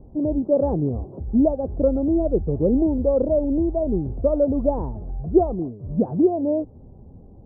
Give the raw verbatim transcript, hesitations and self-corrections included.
El Mediterráneo, la gastronomía de todo el mundo reunida en un solo lugar. Yummy, ya viene